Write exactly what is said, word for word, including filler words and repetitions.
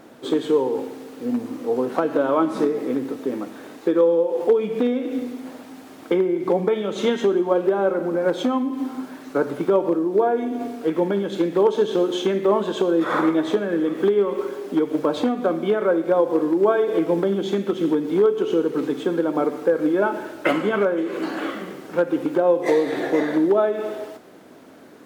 Eso en, o de falta de avance en estos temas. Pero O I T, el convenio cien sobre igualdad de remuneración, ratificado por Uruguay, el convenio ciento once sobre discriminación en el empleo y ocupación, también radicado por Uruguay, el convenio ciento cincuenta y ocho sobre protección de la maternidad, también ratificado por, por Uruguay,